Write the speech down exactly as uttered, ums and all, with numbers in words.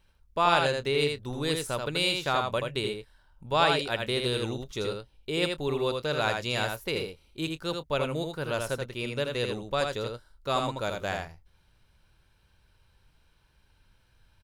भारत दे दुए सभनें शा बड्डे ब्हाई अड्डे दे रूप च एह् पूर्वोत्तर राज्यें आस्तै इक प्रमुख रसद केंदर दे रूपा च कम्म करदा ऐ।